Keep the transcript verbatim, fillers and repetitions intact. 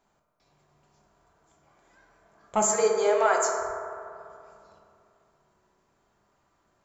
последняя мать